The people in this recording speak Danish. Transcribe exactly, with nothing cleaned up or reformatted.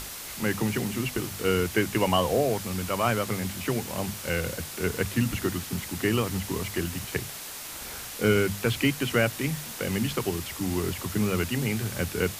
med kommissionens udspil. Øh, det, det var meget overordnet, men der var i hvert fald en intention om, øh, at, øh, at kildebeskyttelsen skulle gælde, og den skulle også gælde digitalt. Øh, der skete desværre det, da ministerrådet skulle, skulle finde ud af, hvad de mente, at, at